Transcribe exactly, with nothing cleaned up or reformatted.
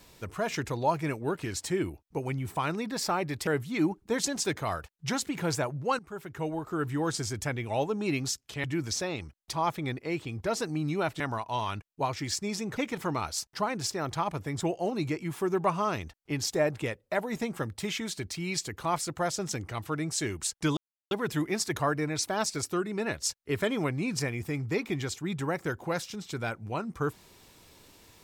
The pressure to log in at work is too. But when you finally decide to take a review, there's Instacart. Just because that one perfect coworker of yours is attending all the meetings can't do the same. Coughing and aching doesn't mean you have to camera on while she's sneezing. Take it from us. Trying to stay on top of things will only get you further behind. Instead, get everything from tissues to teas to cough suppressants and comforting soups delivered through Instacart in as fast as thirty minutes. If anyone needs anything, they can just redirect their questions to that one perfect